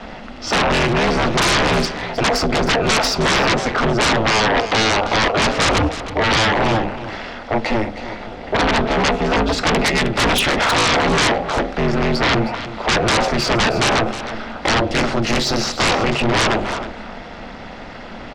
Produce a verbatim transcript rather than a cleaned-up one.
So it moves like machines. It also gives that nice smell as it comes out of the Okay. What I'm going to do is I'm just going to get you to demonstrate how I click these leaves in quite nicely so that now our beautiful juices start leaking out of